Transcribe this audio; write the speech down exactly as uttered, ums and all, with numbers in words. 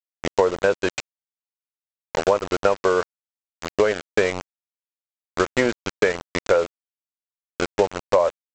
before the message, one of the number was going to sing, refused to sing because this woman thought